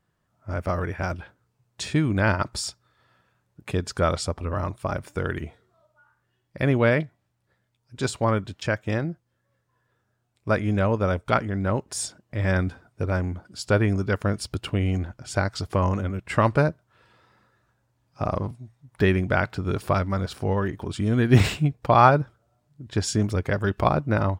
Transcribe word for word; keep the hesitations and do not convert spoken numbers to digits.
I've already had two naps. The kids got us up at around five thirty. Anyway, I just wanted to check in, let you know that I've got your notes and that I'm studying the difference between a saxophone and a trumpet, uh, dating back to the five minus four equals unity pod. It just seems like every pod now